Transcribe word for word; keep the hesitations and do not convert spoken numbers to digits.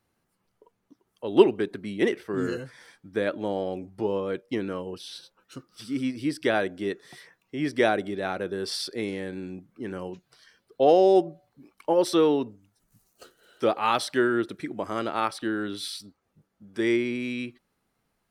a little bit to be in it for yeah. that long, but you know, he he's got to get he's got to get out of this, and you know, all also the Oscars, the people behind the Oscars, they